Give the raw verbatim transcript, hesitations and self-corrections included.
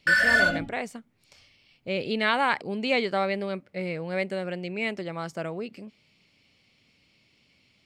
es una empresa. Eh, y nada, un día yo estaba viendo un, eh, un evento de emprendimiento llamado Startup Weekend.